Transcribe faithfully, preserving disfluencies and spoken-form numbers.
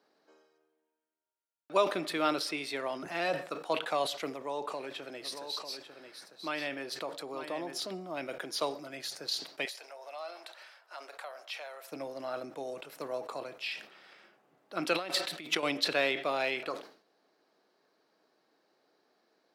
Welcome to Anaesthesia on Air, the podcast from the Royal College of Anaesthetists. My name is Doctor Will Donaldson. I'm a consultant anaesthetist based in Northern Ireland and the current chair of the Northern Ireland Board of the Royal College. I'm delighted to be joined today by Doctor